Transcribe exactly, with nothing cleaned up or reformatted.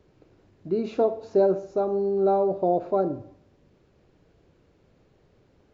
this shop sells Sam Lau Hor Fun